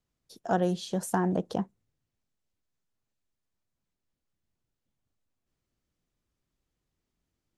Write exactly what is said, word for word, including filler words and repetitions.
arayışı sendeki.